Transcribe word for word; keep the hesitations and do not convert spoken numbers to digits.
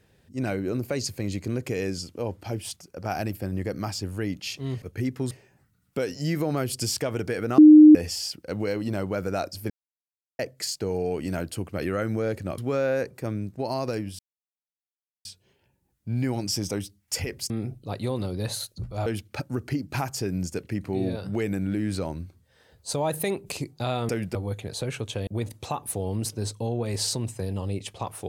You know, on the face of things, you can look at it as, oh, post about anything and you get massive reach mm. for people's. But you've almost discovered a bit of an art of this, where, you know, whether that's text or, you know, talking about your own work and not work. Um, what are those nuances, those tips? Mm, like you'll know this. Uh, those p- repeat patterns that people yeah. win and lose on. So I think um, so, working at Social Chain, with platforms, there's always something on each platform.